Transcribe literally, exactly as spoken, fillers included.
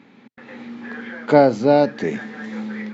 коза ты